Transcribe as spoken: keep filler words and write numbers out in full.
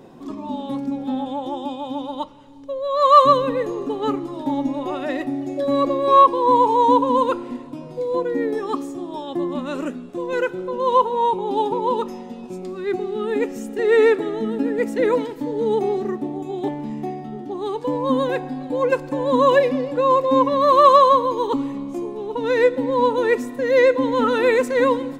Sei mai, sei un